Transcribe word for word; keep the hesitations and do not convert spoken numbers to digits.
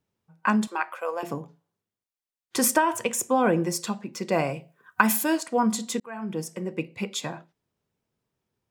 and macro level. To start exploring this topic today, I first wanted to ground us in the big picture.